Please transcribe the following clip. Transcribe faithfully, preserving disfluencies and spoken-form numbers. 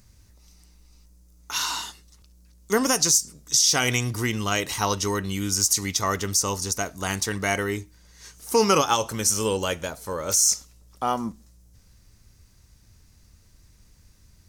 Remember that just shining green light Hal Jordan uses to recharge himself, just that lantern battery? Full Metal Alchemist is a little like that for us. Um...